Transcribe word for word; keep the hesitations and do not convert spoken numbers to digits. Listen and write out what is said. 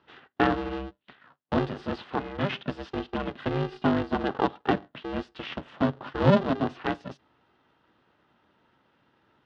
Ähm, und es ist vermischt, es ist nicht nur eine Krimi-Story, sondern auch alpinistische Folklore. Das heißt, es